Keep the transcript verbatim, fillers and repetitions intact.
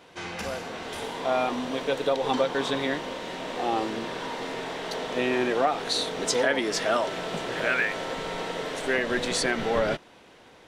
Um, we've got the double humbuckers in here, um, and it rocks. It's heavy as hell. Heavy. It's very Ritchie Sambora.